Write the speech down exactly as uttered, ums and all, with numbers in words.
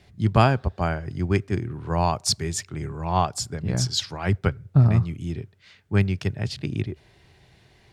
You buy a papaya, you wait till it rots, basically rots. That means yeah. it's ripened, uh-huh. and then you eat it. When you can actually eat it